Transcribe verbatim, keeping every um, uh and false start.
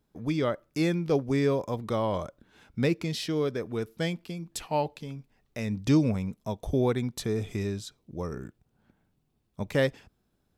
We are in the will of God, making sure that we're thinking, talking, and doing according to his word. Okay?